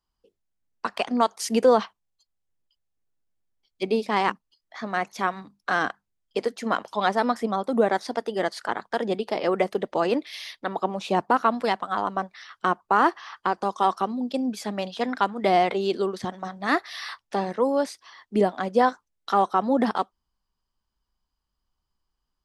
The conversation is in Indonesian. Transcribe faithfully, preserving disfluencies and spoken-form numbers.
pakai notes gitu lah. Jadi kayak semacam uh, itu cuma kalau nggak salah maksimal tuh dua ratus sampai tiga ratus karakter. Jadi kayak ya udah to the point, nama kamu siapa, kamu punya pengalaman apa, atau kalau kamu mungkin bisa mention kamu dari lulusan mana, terus bilang aja kalau kamu udah